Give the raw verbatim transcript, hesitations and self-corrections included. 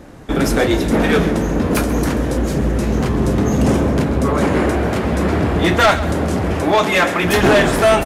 Происходить. Вперед. Итак, вот я приближаюсь к станции.